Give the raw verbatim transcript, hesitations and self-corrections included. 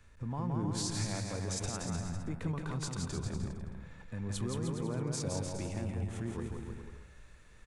The mongoose had by this time become accustomed to him, and was willing to let himself be handled freely.